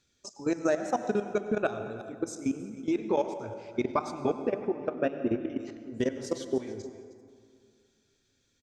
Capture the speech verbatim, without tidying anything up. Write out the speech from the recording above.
coisas a essa altura do campeonato. Eu fico assim, e ele gosta. Ele passa um bom tempo também dele vendo essas coisas.